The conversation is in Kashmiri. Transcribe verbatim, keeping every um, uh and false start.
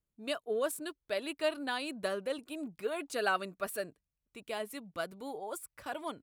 مےٚ اوس نہٕ پلیکرنائی دلدل كِنۍ گٲڑۍ چلاوٕنۍ پسند تکیاز بدبو اوس کھرٕوُن۔